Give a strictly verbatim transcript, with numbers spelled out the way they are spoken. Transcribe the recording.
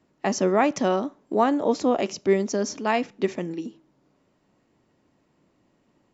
As a writer, one also experiences life differently.